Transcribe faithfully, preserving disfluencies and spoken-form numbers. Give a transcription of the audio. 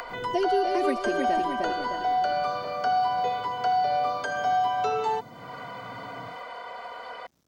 They do everything better.